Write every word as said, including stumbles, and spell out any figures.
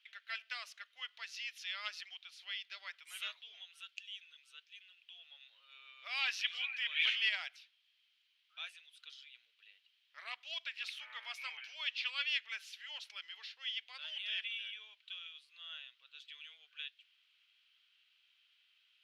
Как альта, с какой позиции азимуты свои давай, ты наверху? За домом, за длинным, за длинным домом. Э, азимуты, блядь! Азимут скажи ему, блядь. Работайте, сука, а, вас там ноль. Двое человек, блядь, с веслами, вы что, ебанутые, да не ори, блядь? Ёпта, знаем, подожди, у него, блядь...